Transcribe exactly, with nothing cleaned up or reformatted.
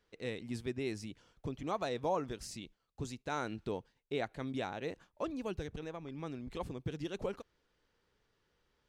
eh, gli svedesi continuava a evolversi così tanto e a cambiare, ogni volta che prendevamo in mano il microfono per dire qualcosa